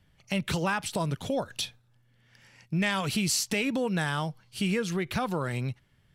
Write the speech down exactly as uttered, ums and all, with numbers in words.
and collapsed on the court. Now, he's stable now. He is recovering.